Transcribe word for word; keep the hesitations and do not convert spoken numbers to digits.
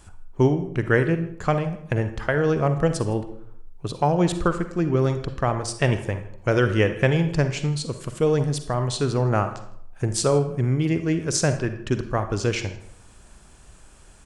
who, degraded, cunning, and entirely unprincipled, was always perfectly willing to promise anything, whether he had any intentions of fulfilling his promises or not, and so immediately assented to the proposition.